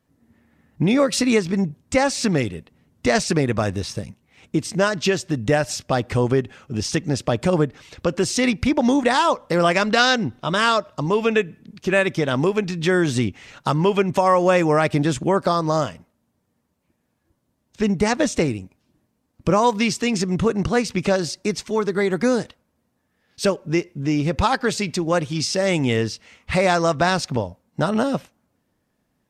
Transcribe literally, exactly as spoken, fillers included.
New York City has been decimated, decimated by this thing. It's not just the deaths by COVID or the sickness by COVID, but the city, people moved out. They were like, I'm done. I'm out. I'm moving to Connecticut. I'm moving to Jersey. I'm moving far away where I can just work online. It's been devastating. But all of these things have been put in place because it's for the greater good. So the, the hypocrisy to what he's saying is, hey, I love basketball. Not enough.